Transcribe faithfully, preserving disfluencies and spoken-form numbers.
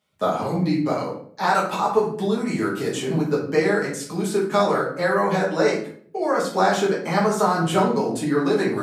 The Home Depot. Add a pop of blue to your kitchen with the Behr exclusive color Arrowhead Lake, or a splash of Amazon Jungle to your living room.